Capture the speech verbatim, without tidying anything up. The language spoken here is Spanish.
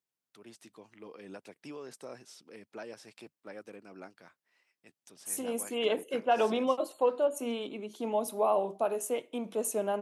turístico. Lo, el atractivo de estas eh, playas es que playas de arena blanca, entonces el Sí, agua es sí, es que clarita, claro, sí, sí. vimos fotos y y dijimos: "Guau, parece impresionante".